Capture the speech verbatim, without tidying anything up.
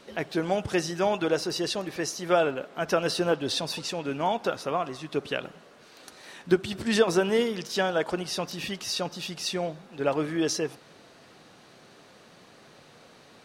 Actuellement président de l'association du Festival international de science-fiction de Nantes, à savoir les Utopiales. Depuis plusieurs années, il tient la chronique scientifique Scientifiction de la revue S F